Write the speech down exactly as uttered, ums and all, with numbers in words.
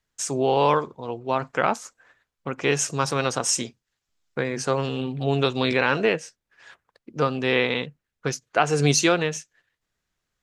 Sword o Warcraft, porque es más o menos así. Pues son mundos muy grandes donde pues haces misiones